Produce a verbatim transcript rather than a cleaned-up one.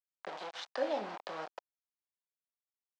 Где что я не тот?